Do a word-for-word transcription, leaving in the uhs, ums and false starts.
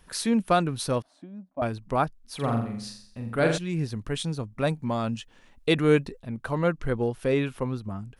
soon found himself soothed by his bright surroundings, and gradually his impressions of Blancmange, Edward, and Comrade Prebble faded from his mind.